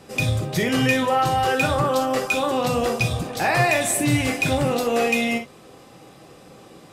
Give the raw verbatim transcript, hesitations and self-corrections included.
दिल वालों को ऐसी कोई